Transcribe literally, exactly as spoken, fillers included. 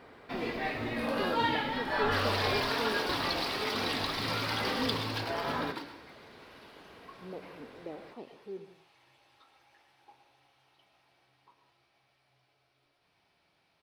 Mẹ hẳn béo khỏe hơn.